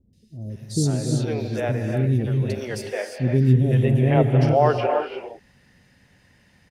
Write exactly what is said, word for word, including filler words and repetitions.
I assume that is in a linear text. And then you have the marginal